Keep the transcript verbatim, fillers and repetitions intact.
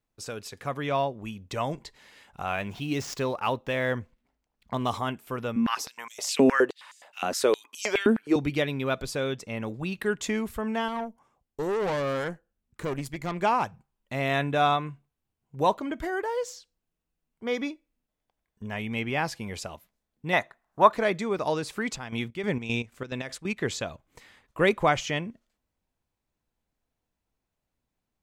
episodes to cover, y'all. We don't. Uh, and he is still out there on the hunt for the Masamune's sword. Uh, so either you'll be getting new episodes in a week or two from now, or Cody's become God. And um, welcome to paradise? Maybe. Now you may be asking yourself, Nick, what could I do with all this free time you've given me for the next week or so? Great question.